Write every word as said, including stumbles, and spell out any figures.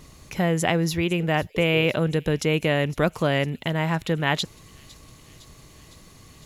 because I was reading that they owned a bodega in Brooklyn, and I have to imagine